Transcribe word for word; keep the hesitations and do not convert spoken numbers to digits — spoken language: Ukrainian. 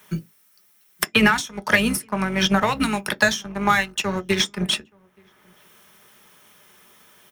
і нашому українському, і міжнародному, про те, що немає нічого більш тимчасового.